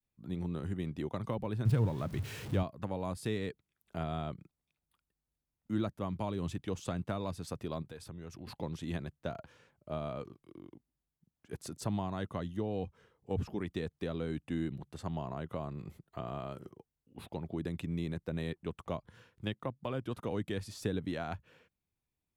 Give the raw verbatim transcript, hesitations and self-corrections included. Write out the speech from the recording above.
niin kuin hyvin tiukan kaupallisen seulan läpi. Ja tavallaan se ää, yllättävän paljon sit jossain tällaisessa tilanteessa myös uskon siihen, että ää, et samaan aikaan joo, obskuriteettia löytyy, mutta samaan aikaan ää, uskon kuitenkin niin, että ne, jotka, ne kappaleet, jotka oikeasti selviää